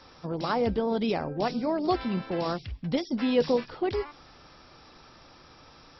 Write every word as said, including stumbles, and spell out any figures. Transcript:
reliability are what you're looking for, this vehicle couldn't